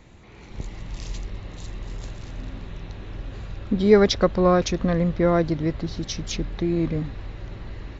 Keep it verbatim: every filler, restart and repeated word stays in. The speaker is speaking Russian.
девочка плачет на олимпиаде две тысячи четыре.